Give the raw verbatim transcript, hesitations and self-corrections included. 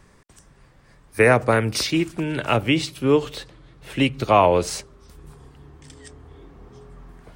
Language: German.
Wer beim Cheaten erwischt wird, fliegt raus.